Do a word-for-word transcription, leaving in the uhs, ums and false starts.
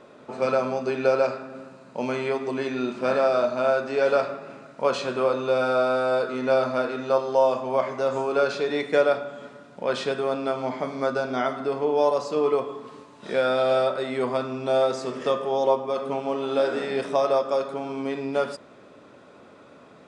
فلا مضل له ومن يضلل فلا هادي له وأشهد أن لا إله إلا الله وحده لا شريك له وأشهد أن محمدًا عبده ورسوله يا أيها الناس اتقوا ربكم الذي خلقكم من نفس